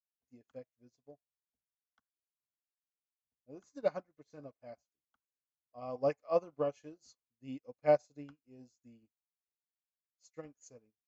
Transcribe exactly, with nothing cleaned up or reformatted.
the effect visible. Now this is at one hundred percent opacity. Uh, like other brushes, the opacity is the strength setting.